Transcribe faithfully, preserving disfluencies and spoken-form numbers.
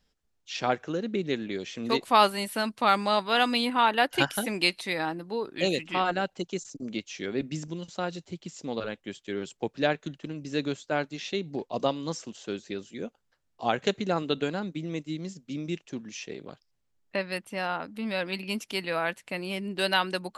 Şarkıları belirliyor. Şimdi Çok fazla insanın parmağı var ama iyi hala tek isim geçiyor yani. Bu evet, üzücü. hala tek isim geçiyor ve biz bunu sadece tek isim olarak gösteriyoruz. Popüler kültürün bize gösterdiği şey bu. Adam nasıl söz yazıyor? Arka planda dönen bilmediğimiz bin bir türlü şey var. Evet ya bilmiyorum ilginç geliyor artık. Hani yeni dönemde bu